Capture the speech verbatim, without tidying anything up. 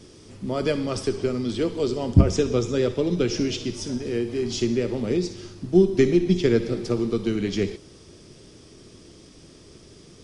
Madem master planımız yok, o zaman parsel bazında yapalım da şu iş gitsin e, şeyinde yapamayız. Bu demir bir kere tavında dövülecek.